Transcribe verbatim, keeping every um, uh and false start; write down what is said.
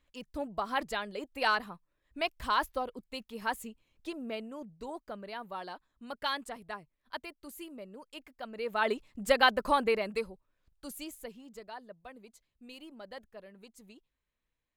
ਇੱਥੋਂ ਬਾਹਰ ਜਾਣ ਲਈ ਤਿਆਰ ਹਾਂ। ਮੈਂ ਖ਼ਾਸ ਤੌਰ ਉੱਤੇ ਕਿਹਾ ਸੀ ਕੀ ਮੈਨੂੰ ਦੋ ਕਮਰਿਆਂ ਵਾਲਾ ਮਕਾਨ ਚਾਹੀਦਾ ਹੈ, ਅਤੇ ਤੁਸੀਂ ਮੈਨੂੰ ਇੱਕ ਕਮਰੇ ਵਾਲੀ ਜਗ੍ਹਾ ਦਿਖਾਉਂਦੇ ਰਹਿੰਦੇ ਹੋ। ਤੁਸੀਂ ਸਹੀ ਜਗ੍ਹਾ ਲੱਭਣ ਵਿੱਚ ਮੇਰੀ ਮਦਦ ਕਰਨ ਵਿੱਚ ਵੀ